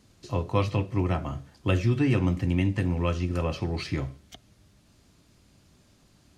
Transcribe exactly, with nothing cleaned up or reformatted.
El cost del programa, l'ajuda i el manteniment tecnològic de la solució.